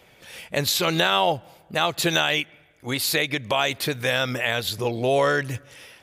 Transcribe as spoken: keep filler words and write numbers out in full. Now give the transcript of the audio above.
And so now, now tonight, we say goodbye to them as the Lord